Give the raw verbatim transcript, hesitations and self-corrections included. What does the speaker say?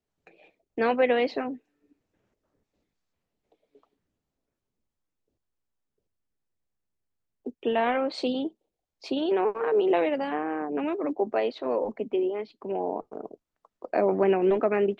No, pero eso, claro, sí. Sí, no, a mí la verdad no me preocupa eso o que te digan así como, eh, bueno, nunca me han dicho